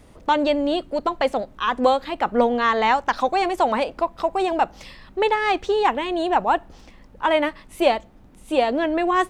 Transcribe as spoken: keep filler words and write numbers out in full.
ตอนเย็นนี้กูต้องไปส่งอาร์ตเวิร์กให้กับโรงงานแล้วแต่เขาก็ยังไม่ส่งมาให้ก็เขาก็ยังแบบไม่ได้พี่อยากได้นี้แบบว่าอะไรนะเสียเสียเงินไม่ว่า